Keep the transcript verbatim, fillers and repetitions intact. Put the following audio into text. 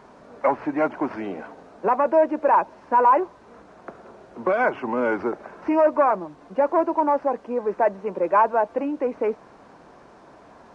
Auxiliar de cozinha. Lavador de pratos. Salário? Baixo, mas... Senhor Gorman, de acordo com o nosso arquivo, está desempregado há trinta e seis...